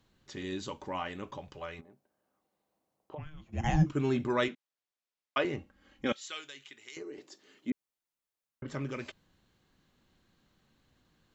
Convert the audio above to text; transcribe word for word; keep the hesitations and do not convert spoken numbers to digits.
tears or crying or complaining. Openly berate, you know, so they could hear it. You, every time they got a